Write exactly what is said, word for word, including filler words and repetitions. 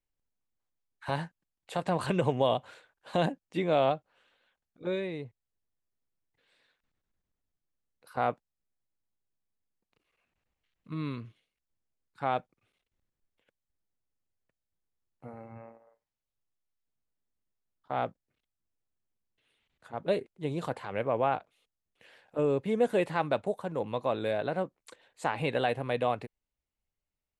ฮะชอบทำขนมเหรอฮะจริงเหรอเอ้ยครับอืมครับอ่าครับครับเอ้ยอย่างนี้ขอถามได้ป่าวว่าเออพี่ไม่เคยทำแบบพวกขนมมาก่อนเลยอะแล้วถ้าสาเหตุอะไรทำไมดอนถึง